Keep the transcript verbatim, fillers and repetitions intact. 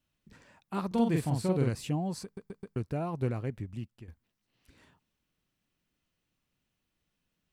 Ardent défenseur de la science, le tard de la République.